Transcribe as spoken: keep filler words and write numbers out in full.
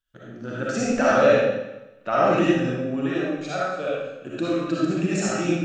لابسين تعبان، تعبان جدا، وليه- ومش عارف الدكتور الدكتور جه ساعتين